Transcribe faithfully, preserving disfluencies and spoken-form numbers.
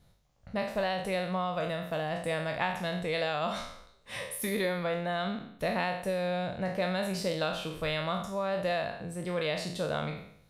megfeleltél ma, vagy nem feleltél meg, átmentél-e a szűrőn, vagy nem. Tehát nekem ez is egy lassú folyamat volt, de ez egy óriási csoda,